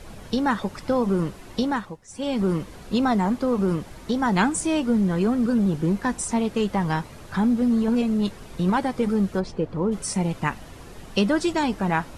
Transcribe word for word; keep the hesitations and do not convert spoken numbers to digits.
今北東軍、今北西軍、今南東軍、今南西軍のよん軍に分割されていたが、寛文よねんに今立軍として統一された。江戸時代から